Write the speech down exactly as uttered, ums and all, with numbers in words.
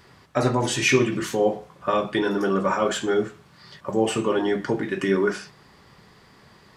As I've obviously showed you before, I've been in the middle of a house move. I've also got a new puppy to deal with.